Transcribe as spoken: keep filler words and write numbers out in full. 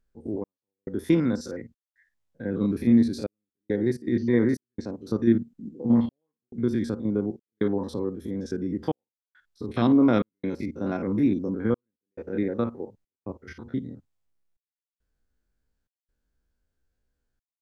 och befinner sig. De befinner sig i leveriskt. Så att det, om man har betygssättning där vårdnadshavare befinner sig digitalt, så kan de även titta när de vill. De behöver leta reda på papperskopier.